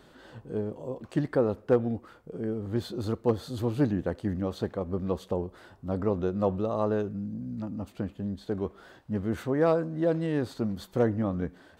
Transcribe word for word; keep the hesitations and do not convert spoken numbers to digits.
Kilka lat temu złożyli taki wniosek, abym dostał Nagrodę Nobla, ale na, na szczęście nic z tego nie wyszło. Ja, ja nie jestem spragniony